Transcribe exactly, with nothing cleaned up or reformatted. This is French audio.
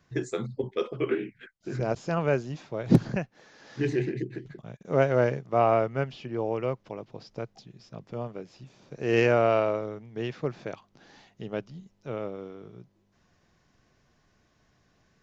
Ça me trompe pas trop. C'est assez invasif, ouais. Ouais, ouais, ouais. Bah, même chez l'urologue pour la prostate, tu- c'est un peu invasif. Et, euh, mais il faut le faire. Il m'a dit, euh,